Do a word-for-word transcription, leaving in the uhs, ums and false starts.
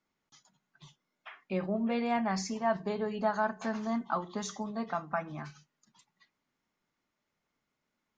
Egun berean hasi da bero iragartzen den hauteskunde kanpaina.